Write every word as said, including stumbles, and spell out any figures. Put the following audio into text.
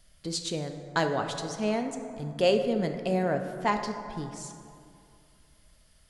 his chin. I washed his hands and gave him an air of fatted peace.